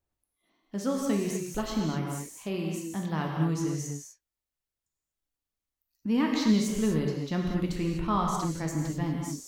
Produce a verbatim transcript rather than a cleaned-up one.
has also used flashing lights, haze, and loud noises. The action is fluid, jumping between past and present events,